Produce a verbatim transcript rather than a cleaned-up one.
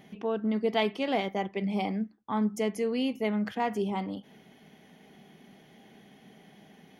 bod nhw gyda'i gilydd erbyn hyn, ond dydw i ddim yn credu hynny.